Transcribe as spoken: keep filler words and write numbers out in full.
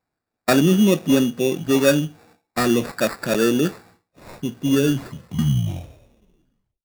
Al mismo tiempo llegan a los cascabeles su tía y su primo.